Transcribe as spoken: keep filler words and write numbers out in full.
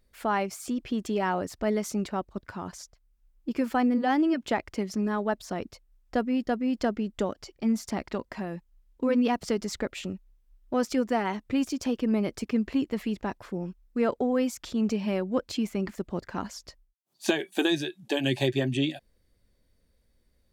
five C P D hours by listening to our podcast. You can find the learning objectives on our website, w w w dot instech dot co, or in the episode description. Whilst you're there, please do take a minute to complete the feedback form. We are always keen to hear what you think of the podcast. So, for those that don't know K P M G,